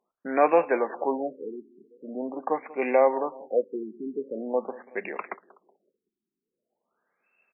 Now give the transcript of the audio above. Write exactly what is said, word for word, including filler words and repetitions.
Nodos de los culmos erectos, cilíndricos, glabros o pubescentes en un nodo superior.